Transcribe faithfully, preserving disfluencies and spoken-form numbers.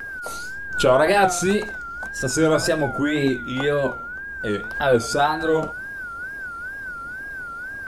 Ciao ragazzi, stasera siamo qui io e Alessandro